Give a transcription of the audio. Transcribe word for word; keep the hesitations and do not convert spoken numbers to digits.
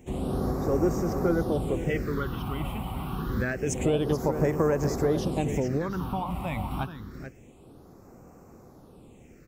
So this is critical for paper registration. That is critical for paper registration and for one important thing. I think.